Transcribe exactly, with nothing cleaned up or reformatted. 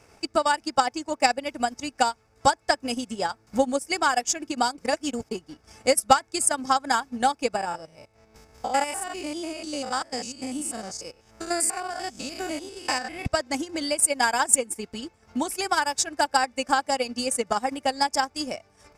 पवार की पार्टी को कैबिनेट मंत्री का पद तक नहीं दिया, वो मुस्लिम आरक्षण की मांग दृढ़ रूप देगी, इस बात की संभावना नौ के बराबर है। और ऐसा भी नहीं है, ये बात अजीब नहीं समझते, तो इसका मतलब ये तो नहीं कि कैबिनेट पद नहीं मिलने से नाराज एनसीपी मुस्लिम आरक्षण का कार्ड दिखाकर एनडीए से बाहर निकलना चाहती है।